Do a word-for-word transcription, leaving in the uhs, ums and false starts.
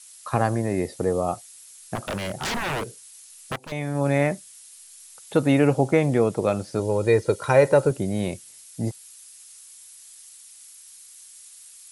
絡みで、それは。なんかね、ある保険をね、ちょっといろいろ保険料とかの都合で、それ変えたときに、